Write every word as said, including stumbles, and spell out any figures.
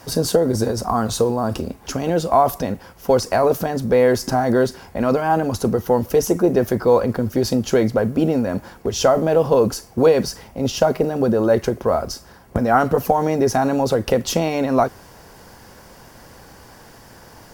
Since circuses aren't so lucky, trainers often force elephants, bears, tigers, and other animals to perform physically difficult and confusing tricks by beating them with sharp metal hooks, whips, and shocking them with electric prods. When they aren't performing, these animals are kept chained and locked.